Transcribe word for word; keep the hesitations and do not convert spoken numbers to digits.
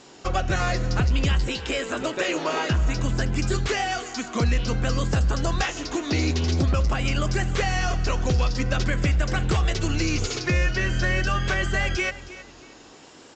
Pra trás, as minhas riquezas não tenho mais. Nasci com o sangue de Deus, fui escolhido pelo céu, só não mexe comigo. O meu pai enlouqueceu, trocou a vida perfeita pra comer do lixo. Vive sem não perseguir.